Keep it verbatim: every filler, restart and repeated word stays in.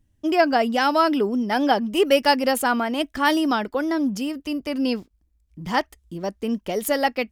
ಅಂಗ್ಡ್ಯಾಗ ಯಾವಾಗ್ಲೂ ನಂಗ್ ಅಗ್ದೀ ಬೇಕಾಗಿರ ಸಾಮಾನೇ ಖಾಲಿ ಮಾಡ್ಕೊಂಡ್ ನಮ್ ಜೀವ್ ತಿಂತೀರ್ ನೀವ್, ಧತ್ ಇವತ್ತಿನ್ ಕೆಲ್ಸೆಲ್ಲ ಕೆಟ್ಟ.